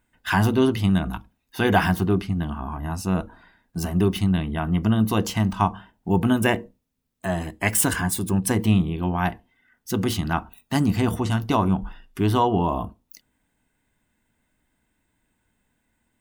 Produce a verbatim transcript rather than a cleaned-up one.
函数都是平等的，所有的函数都平等，好像是人都平等一样。你不能做嵌套，我不能在呃 x 函数中再定义一个 y， 是不行的。但你可以互相调用，比如说我